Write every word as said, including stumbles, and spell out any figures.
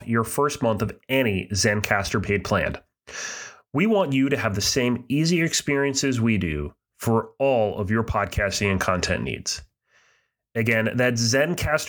your first month of any Zencastr paid plan. We want you to have the same easy experiences we do for all of your podcasting and content needs. Again, that's Zencastr